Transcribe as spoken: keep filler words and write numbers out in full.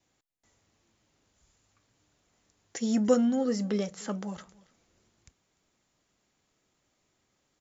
ты ебанулась блядь собор